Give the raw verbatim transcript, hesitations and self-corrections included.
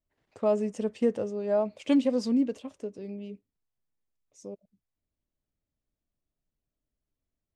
quasi therapiert. Also ja, stimmt, ich habe das so nie betrachtet irgendwie. So.